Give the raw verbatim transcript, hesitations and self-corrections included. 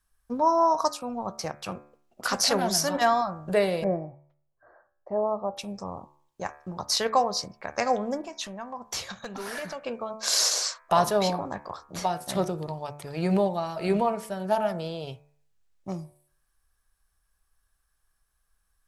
유머가 좋은 것 같아요. 좀 같이 착안하는 거? 웃으면 네. 네, 대화가 좀 더 야, 뭔가 즐거워지니까 내가 웃는 게 중요한 것 같아요. 논리적인 건 어, 맞아. 피곤할 것 같아. 맞아. 네. 저도 그런 것 같아요. 유머가, 음, 유머를 쓰는 사람이 음.